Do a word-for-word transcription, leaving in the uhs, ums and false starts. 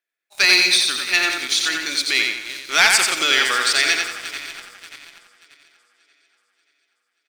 things through him who strengthens me. That's a familiar verse, ain't it?